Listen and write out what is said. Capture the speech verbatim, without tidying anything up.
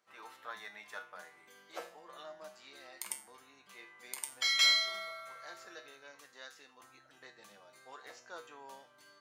डिओफ्रा ये नहीं चल पाएगी। एक और अलामत ये है कि मुर्गी के पेट में दर्द होगा और ऐसे लगेगा कि जैसे मुर्गी अंडे देने वाली, और इसका जो